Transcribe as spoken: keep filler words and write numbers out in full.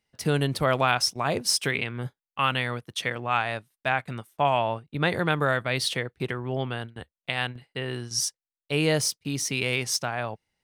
Tune into our last live stream on air with the chair live back in the fall, you might remember our vice chair, Peter Ruhlman, and his A S P C A style